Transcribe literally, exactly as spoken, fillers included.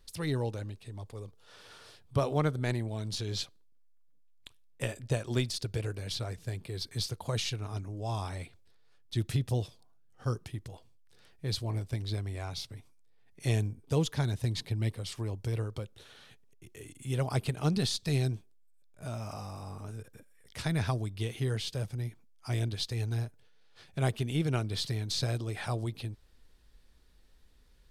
three-year-old Emmy came up with them. But one of the many ones is uh, that leads to bitterness, I think, is is the question on why do people hurt people is one of the things Emmy asked me. And those kind of things can make us real bitter. But, you know, I can understand uh, kind of how we get here, Stephanie. I understand that. And I can even understand, sadly, how we can